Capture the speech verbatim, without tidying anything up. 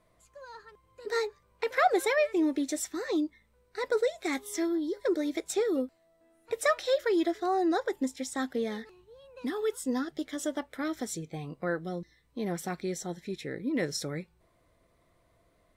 But I promise everything will be just fine. I believe that, so you can believe it too. It's okay for you to fall in love with Mister Sakuya. No, it's not because of the prophecy thing. Or, well, you know, Sakuya saw the future. You know the story.